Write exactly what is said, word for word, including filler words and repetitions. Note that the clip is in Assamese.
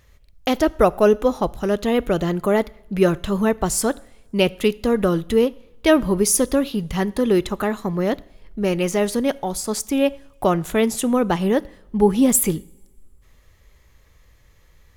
এটা প্ৰকল্প সফলতাৰে প্ৰদান কৰাত ব্যৰ্থ হোৱাৰ পাছত নেতৃত্বৰ দলটোৱে তেওঁৰ ভৱিষ্যতৰ সিদ্ধান্ত লৈ থকাৰ সময়ত মেনেজাৰজনে অস্বস্তিৰে কনফাৰেন্স ৰুমৰ বাহিৰত বহি আছিল।